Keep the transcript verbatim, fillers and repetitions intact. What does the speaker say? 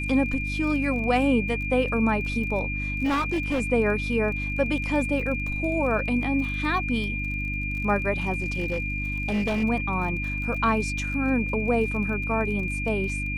in a peculiar way that they are my people, not because they are here, but because they are poor and unhappy." Margaret hesitated, and then went on, her eyes turned away from her guardian's face.